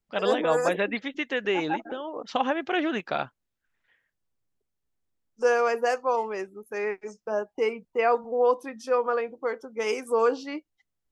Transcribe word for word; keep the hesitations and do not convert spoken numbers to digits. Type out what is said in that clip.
Um cara legal, mas é difícil entender ele, então só vai me prejudicar. Não, mas é bom mesmo. Você tem, tem algum outro idioma além do português hoje